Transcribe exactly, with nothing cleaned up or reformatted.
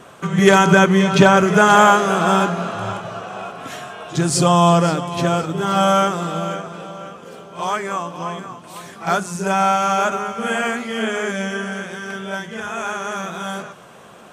بیادبی کردن، جسارت کردن، آیا از ضربه